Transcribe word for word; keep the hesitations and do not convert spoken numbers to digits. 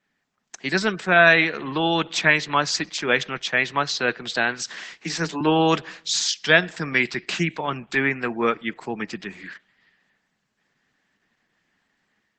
He doesn't pray, Lord, change my situation or change my circumstance. He says, Lord, strengthen me to keep on doing the work you call me to do.